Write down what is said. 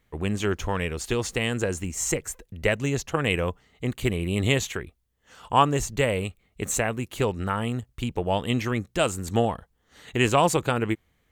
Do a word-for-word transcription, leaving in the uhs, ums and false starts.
The Windsor tornado still stands as the sixth deadliest tornado in Canadian history. On this day, it sadly killed nine people while injuring dozens more. It has also come to be